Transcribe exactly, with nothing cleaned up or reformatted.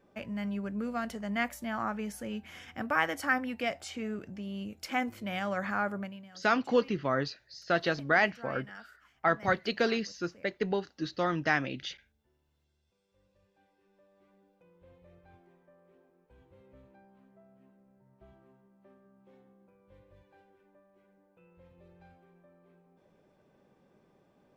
right? And then you would move on to the next nail, obviously. And by the time you get to the tenth nail, or however many nails, some cultivars, such as Bradford, are particularly susceptible to storm damage.